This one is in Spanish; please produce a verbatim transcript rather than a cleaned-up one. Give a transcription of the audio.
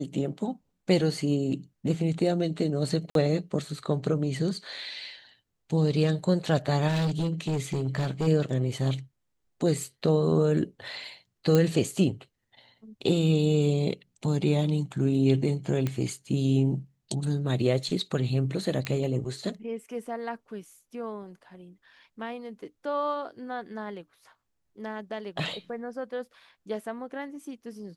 el tiempo, pero si definitivamente no se puede por sus compromisos, podrían contratar a alguien que se encargue de organizar pues todo el, todo el festín. Eh, podrían incluir dentro del festín unos mariachis, por ejemplo. ¿Será que a ella le gustan? Es que esa es la cuestión, Karina. Imagínate, todo, na- nada le gusta. Nada le gusta. Y pues nosotros ya estamos grandecitos y nos